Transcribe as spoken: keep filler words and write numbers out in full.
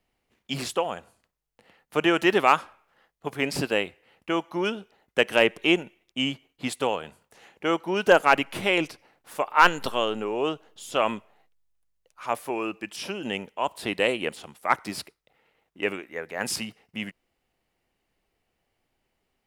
i historien. For det var det, det var på pinsedag. Det var Gud, der greb ind i historien. Det var Gud, der radikalt forandrede noget, som har fået betydning op til i dag, jamen, som faktisk, jeg vil, jeg vil gerne sige, vi